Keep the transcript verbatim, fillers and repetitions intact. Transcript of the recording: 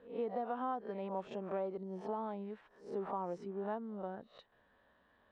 He had never heard the name of John Braden in his life, so far as he remembered.